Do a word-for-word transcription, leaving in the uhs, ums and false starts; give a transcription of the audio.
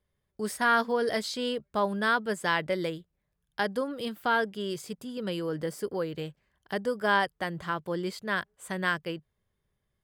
ꯎꯁꯥ hall ꯑꯁꯤ ꯄꯥꯎꯅꯥ ꯕꯖꯥꯔꯗ ꯂꯩ, ꯑꯗꯨꯝ ꯏꯝꯐꯥꯜꯒꯤ ꯁꯤꯇꯤ ꯃꯌꯣꯜꯗꯁꯨ ꯑꯣꯏꯔꯦ, ꯑꯗꯨꯒ ꯇꯥꯟꯊꯥꯄꯣꯂꯤꯁꯅ ꯁꯅꯥ ꯀꯩꯊꯦꯜ